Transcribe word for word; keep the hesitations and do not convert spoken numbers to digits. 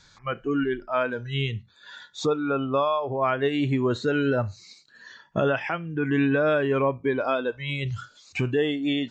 rahmatul lil alamin sallallahu alaihi wasallam. Alhamdulillahi rabbil alamin. Today is